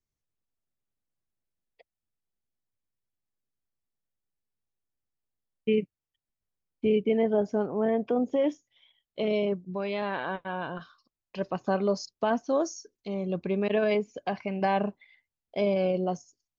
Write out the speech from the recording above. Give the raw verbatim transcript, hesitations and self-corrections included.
Sí, sí, tienes razón. Bueno, entonces eh, voy a, a repasar los pasos. Eh, lo primero es agendar eh, las